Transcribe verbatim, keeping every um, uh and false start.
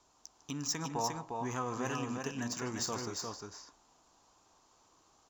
In Singapore, in Singapore we have a very limited natural resources. resources.